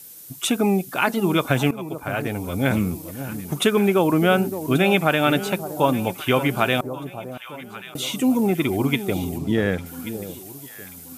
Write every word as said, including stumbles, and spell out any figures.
국채금리까지도 우리가 관심을 갖고 봐야 되는 거는 음. 국채금리가 오르면 은행이 발행하는 채권, 뭐 기업이 발행하는 시중금리들이 오르기 때문입니다. 예.